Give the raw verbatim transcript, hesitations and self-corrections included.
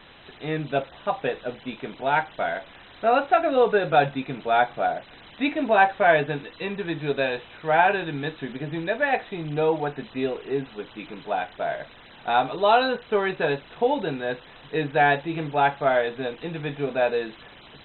in The Puppet of Deacon Blackfire. Now let's talk a little bit about Deacon Blackfire. Deacon Blackfire is an individual that is shrouded in mystery because you never actually know what the deal is with Deacon Blackfire. Um, a lot of the stories that is told in this is that Deacon Blackfire is an individual that is